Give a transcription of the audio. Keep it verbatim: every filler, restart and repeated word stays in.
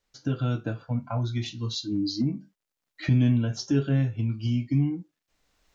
letztere davon ausgeschlossen sind, können letztere hingegen